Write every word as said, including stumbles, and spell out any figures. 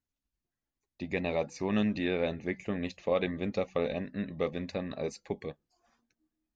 Die Generationen, die ihre Entwicklung nicht vor dem Winter vollenden, überwintern als Puppe.